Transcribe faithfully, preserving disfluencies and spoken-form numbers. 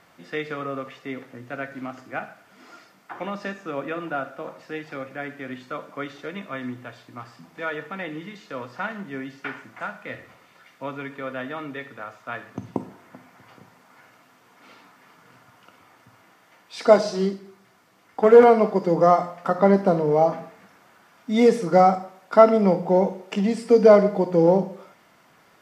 聖書を朗読していただきますが、この説を読んだ後、聖書を開いている人ご一緒にお読みいたします。ではヨハネにじゅっ章さんじゅういち節だけ大鶴兄弟読んでください。しかしこれらのことが書かれたのは、イエスが神の子キリストであることを